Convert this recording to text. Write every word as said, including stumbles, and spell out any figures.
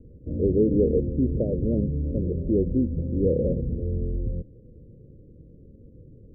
a radio at two five one from the field beacon, V O S.